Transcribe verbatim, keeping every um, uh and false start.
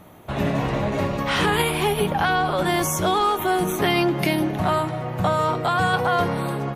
I hate all this overthinking. Oh, oh, oh, oh.